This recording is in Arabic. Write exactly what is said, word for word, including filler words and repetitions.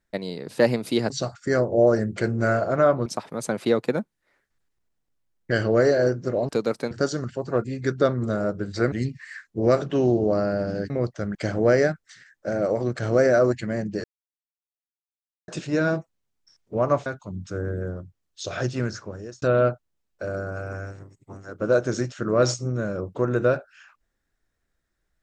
يعني فاهم فيها؟ انصح فيها اه يمكن انا مل- تنصح مثلا فيها وكده؟ كهوايه قادر تقدر تن... التزم الفتره دي جدا بالجيم، واخده آه، كهوايه، آه، واخده كهوايه قوي كمان. دقت فيها وانا ف- كنت آه، صحتي مش كويسه، آه، بدات ازيد في الوزن، آه، وكل ده